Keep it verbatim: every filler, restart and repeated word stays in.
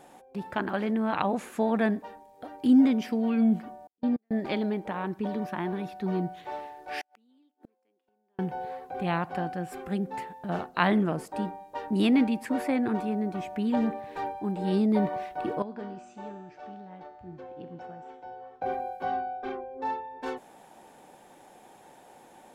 Ich kann alle nur auffordern, in den Schulen, in den elementaren Bildungseinrichtungen, spielt mit den Kindern Theater. Das bringt äh, allen was. Die, jenen, die zusehen und jenen, die spielen und jenen, die organisieren und spielleiten ebenfalls.